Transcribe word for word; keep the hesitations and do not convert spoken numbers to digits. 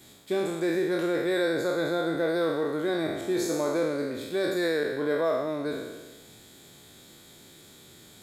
Centrul de zi pentru recrearea de staționat în cartierul Portugene, pistă modernă de biciclete, bulevard, deci